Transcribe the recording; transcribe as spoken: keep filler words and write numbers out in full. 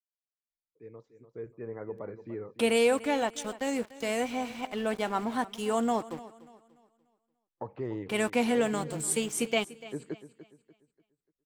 No sé si ustedes tienen algo parecido. Creo que el achote de ustedes es, lo llamamos aquí onoto. Ok. Creo que es el onoto, sí, sí tengo. Es, es,